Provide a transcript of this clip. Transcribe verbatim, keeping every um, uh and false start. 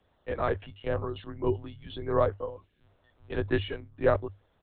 and I P cameras remotely using their iPhone. In addition, the application